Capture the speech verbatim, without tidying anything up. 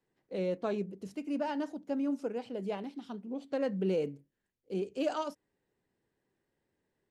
آه طيب تفتكري بقى ناخد كام يوم في الرحلة دي؟ يعني احنا هنروح ثلاث بلاد. آه ايه اقصر